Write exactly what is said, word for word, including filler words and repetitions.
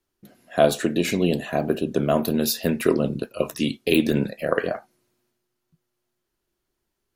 has traditionally inhabited the mountainous hinterland of the Aden area.